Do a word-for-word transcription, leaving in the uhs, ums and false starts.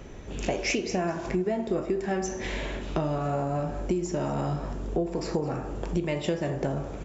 like trips ah, we went to a few times uh this uh old folks home ah dementia centre